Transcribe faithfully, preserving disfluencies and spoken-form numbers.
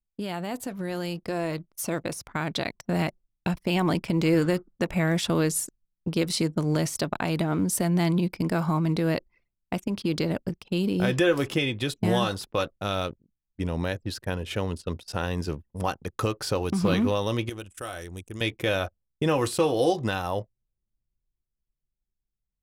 Yeah, that's a really good service project that a family can do. The the parish always gives you the list of items, and then you can go home and do it. I think you did it with Katie. I did it with Katie just yeah. once, but uh, you know, Matthew's kind of showing some signs of wanting to cook, so it's mm-hmm. like, well, let me give it a try, and we can make. Uh, you know, we're so old now.